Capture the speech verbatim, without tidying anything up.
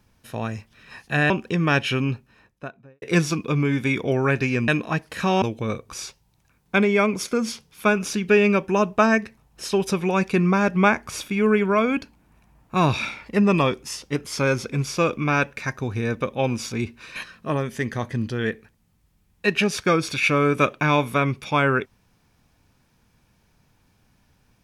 I can't imagine that there isn't a movie already in, and I can't the works. Any youngsters fancy being a blood bag, sort of like in Mad Max Fury Road? Ah, oh, in the notes it says insert mad cackle here, but honestly, I don't think I can do it. It just goes to show that our vampiric